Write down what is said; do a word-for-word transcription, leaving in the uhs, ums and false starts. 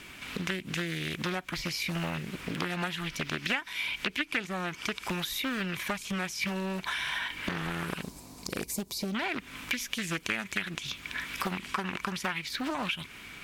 de, de, de la possession de la majorité des biens, et puis qu'elles ont peut-être conçu une fascination euh, exceptionnelle puisqu'ils étaient interdits, comme, comme, comme ça arrive souvent aux gens.